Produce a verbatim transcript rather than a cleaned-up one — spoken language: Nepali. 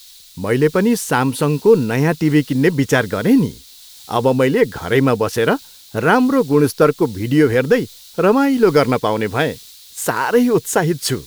मैले पनि सामसङको नयाँ टिभी किन्ने विचार गरेँ नि। अब मैले घरैमा बसेर राम्रो गुणस्तरको भिडियो हेर्दै रमाइलो गर्न पाउने भएँ। साह्रै उत्साहित छु।